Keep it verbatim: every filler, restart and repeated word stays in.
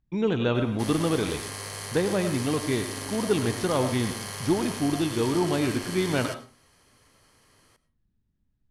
നിങ്ങൾ എല്ലാവരും മുതിർന്നവരല്ലേ? ദയവായി നിങ്ങളൊക്കെ കൂടുതൽ മെച്ചറാവുകയും ജോലി കൂടുതൽ ഗൗരവമായി എടുക്കുകയും വേണം.